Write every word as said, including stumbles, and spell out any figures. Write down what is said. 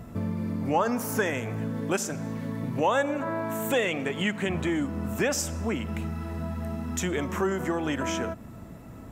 One thing, listen, one thing that you can do this week to improve your leadership.